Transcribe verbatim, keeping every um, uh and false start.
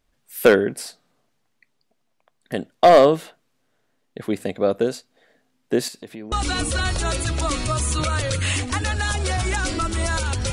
thirds. And of, if we think about this, this, if you